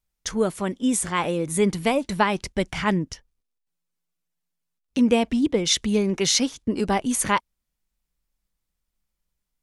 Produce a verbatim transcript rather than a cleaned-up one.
von Israel sind weltweit bekannt. In der Bibel spielen Geschichten über Israel